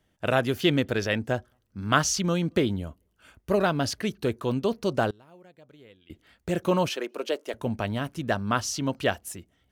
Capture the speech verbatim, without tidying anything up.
Radio Fiemme presenta Massimo Impegno, programma scritto e condotto da Laura Gabrielli per conoscere i progetti accompagnati da Massimo Piazzi,